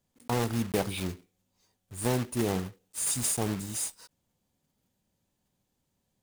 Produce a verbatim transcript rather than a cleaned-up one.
Henri Berger, vingt et un, six cent dix